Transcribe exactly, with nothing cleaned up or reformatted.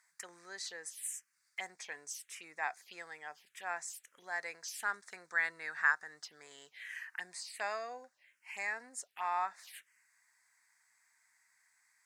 delicious entrance to that feeling of just letting something brand new happen to me. I'm so hands off